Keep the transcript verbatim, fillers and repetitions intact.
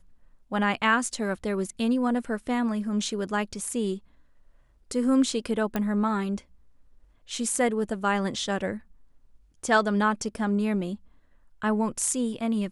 when I asked her if there was anyone of her family whom she would like to see, to whom she could open her mind, she said with a violent shudder, "Tell them not to come near me. I won't see any of